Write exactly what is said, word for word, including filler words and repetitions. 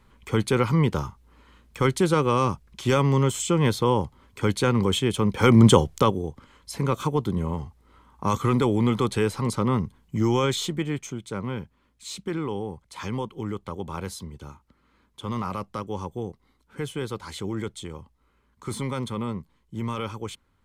결제를 합니다. 결제자가 기한문을 수정해서 결제하는 것이 전 별 문제 없다고 생각하거든요. 아, 그런데 오늘도 제 상사는 유월 십일일 출장을 십일로 잘못 올렸다고 말했습니다. 저는 알았다고 하고 회수해서 다시 올렸지요. 그 순간 저는 이 말을 하고 싶